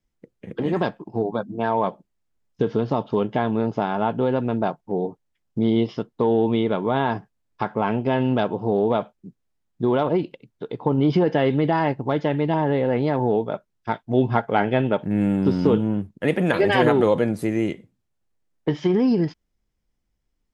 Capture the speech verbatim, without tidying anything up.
อันนี้ก็แบบโหแบบแนวแบบสืบสวนสอบสวนกลางเมืองสหรัฐด้วยแล้วมันแบบโหมีศัตรูมีแบบว่าหักหลังกันแบบโอ้โหแบบดูแล้วเอ้ยไอ้คนนี้เชื่อใจไม่ได้ไว้ใจไม่ได้เลยอะไรเงี้ยโหแบบหักมุมหักหลังกันแบบอืสุดมอันนี้เป็นๆหนังใช่ไหมคนี่ก็น่าดูรับหรือว่าเป็นซีรีส์เป็นซีรีส์